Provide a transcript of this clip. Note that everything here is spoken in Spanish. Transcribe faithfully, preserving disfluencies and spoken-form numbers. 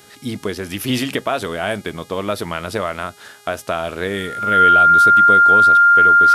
Y pues es difícil que pase, obviamente, no todas las semanas se van a, a estar eh, revelando este tipo de cosas, pero pues